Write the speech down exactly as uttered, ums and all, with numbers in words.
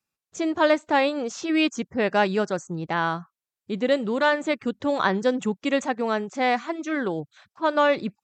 친팔레스타인 시위 집회가 이어졌습니다. 이들은 노란색 교통안전조끼를 착용한 채 한 줄로 터널 입구